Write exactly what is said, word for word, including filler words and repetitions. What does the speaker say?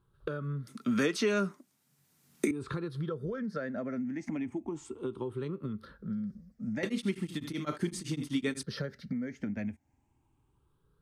Ähm, welche, das kann jetzt wiederholend sein, aber dann will ich mal den Fokus äh, drauf lenken. Wenn ich mich mit dem Thema künstliche Intelligenz beschäftigen möchte und deine